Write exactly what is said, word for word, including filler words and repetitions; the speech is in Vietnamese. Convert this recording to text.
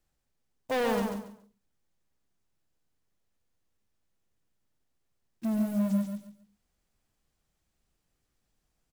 Ồ. Ừm.